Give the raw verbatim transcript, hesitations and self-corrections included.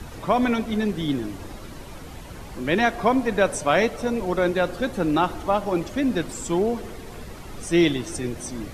kommen und ihnen dienen. Und wenn er kommt in der zweiten oder in der dritten Nachtwache und findet so, selig sind sie.